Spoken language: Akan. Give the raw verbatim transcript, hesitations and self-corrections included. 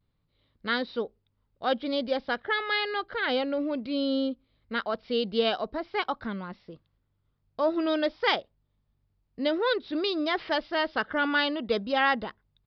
Nanso, ɔdwene deɛ sakraman no kaeɛ no ho din na ɔtee deɛ ɔpɛ sɛ ɔka no ase. Ohunu no sɛ, ne ho ntumi nyɛ fɛ sɛ sakraman no da biara da.